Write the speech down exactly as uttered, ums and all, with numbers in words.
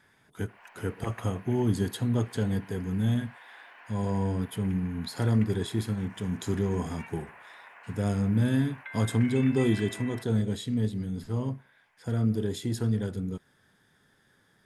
괴 괴팍하고 이제 청각장애 때문에 어 좀 사람들의 시선을 좀 두려워하고 그다음에 어 점점 더 이제 청각장애가 심해지면서 사람들의 시선이라든가